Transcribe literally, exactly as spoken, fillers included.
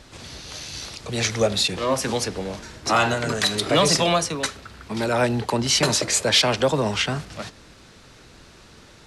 Combien je dois, monsieur? Non, c'est bon, c'est pour moi. Ah non, non, non, il pas Non, c'est pour moi, c'est bon. On met alors une condition, c'est que c'est ta charge de revanche, hein? Ouais.